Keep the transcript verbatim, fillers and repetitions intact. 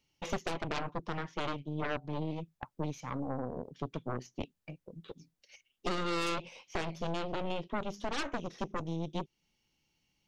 Quest'estate abbiamo tutta una serie di hobby a cui siamo sottoposti. Ecco. E senti, nel, nel tuo ristorante che tipo di, di